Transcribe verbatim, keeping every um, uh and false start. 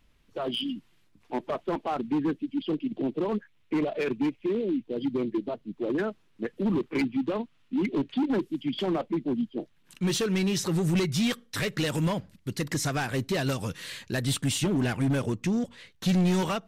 Il s'agit, en passant par des institutions qui contrôlent, et la R D C, il s'agit d'un débat citoyen, mais où le président, lui, aucune institution n'a pris position. Monsieur le ministre, vous voulez dire très clairement, peut-être que ça va arrêter alors la discussion ou la rumeur autour, qu'il n'y aura